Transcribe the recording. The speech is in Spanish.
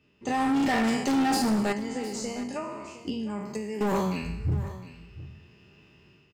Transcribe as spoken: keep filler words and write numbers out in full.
Entra únicamente en las montañas del centro y norte de Borneo.